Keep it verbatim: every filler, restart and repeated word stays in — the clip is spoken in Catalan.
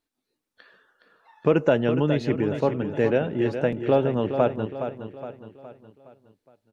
Pertany al municipi de Formentera i està inclòs en el Parc Natural.